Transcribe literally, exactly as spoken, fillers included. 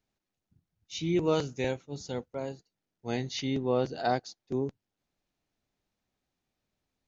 She was therefore surprised when she was asked to